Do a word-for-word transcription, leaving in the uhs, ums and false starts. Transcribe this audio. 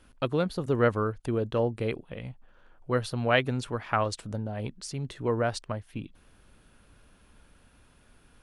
A glimpse of the river through a dull gateway, where some wagons were housed for the night, seemed to arrest my feet.